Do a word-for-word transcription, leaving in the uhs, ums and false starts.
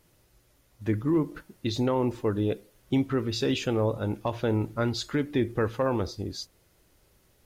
The group is known for the improvisational and often unscripted performances.